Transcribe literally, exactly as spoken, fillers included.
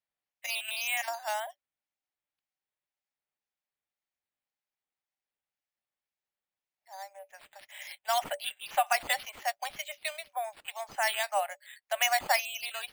Sim, aham. Ai, meu Deus. tô- Nossa, e, e só vai ser assim, sequência de filmes bons que vão sair agora. Também vai sair Lilo e